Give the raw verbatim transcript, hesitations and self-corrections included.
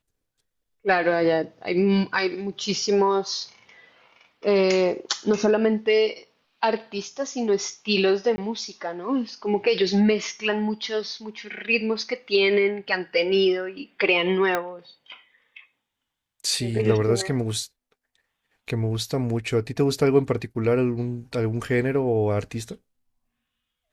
Claro, allá hay, mu- hay muchísimos, eh, no solamente artistas, sino estilos de música, ¿no? Es como que ellos mezclan muchos, muchos ritmos que tienen, que han tenido y crean nuevos. Creo que Sí, la ellos verdad es que me tienen. gusta, que me gusta mucho. ¿A ti te gusta algo en particular, algún, algún género o artista?